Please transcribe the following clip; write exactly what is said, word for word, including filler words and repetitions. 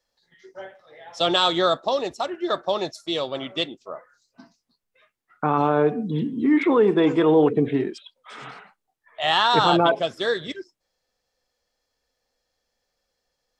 So now your opponents, how did your opponents feel when you didn't throw? Uh, usually they get a little confused. Yeah, not, because they're used.